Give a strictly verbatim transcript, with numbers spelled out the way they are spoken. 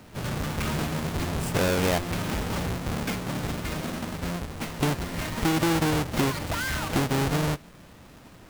So yeah.